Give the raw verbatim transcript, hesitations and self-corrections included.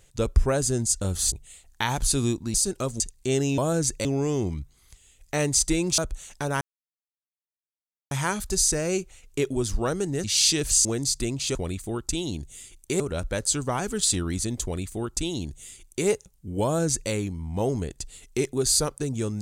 the presence of Sting, absolutely of any was a room, and Sting up, and I I have to say it was reminiscent shifts when Sting showed twenty fourteen. It showed up at Survivor Series in twenty fourteen. It was a moment. It was something you'll